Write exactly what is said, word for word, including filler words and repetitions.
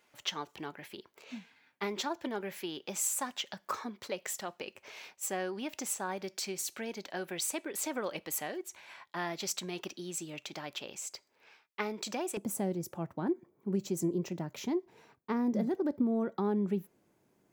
of child pornography. Mm. And child pornography is such a complex topic. So we have decided to spread it over several, several episodes uh, just to make it easier to digest. And today's episode is part one, which is an introduction, and a little bit more on re-